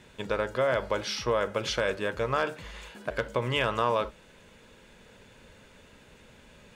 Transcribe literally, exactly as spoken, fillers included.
недорогая, большая, большая диагональ. Как по мне, аналог